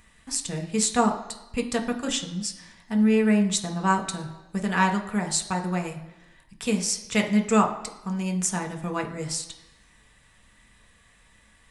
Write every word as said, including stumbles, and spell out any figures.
Faster, he stopped, picked up her cushions, and rearranged them about her, with an idle caress by the way, a kiss gently dropped on the inside of her white wrist.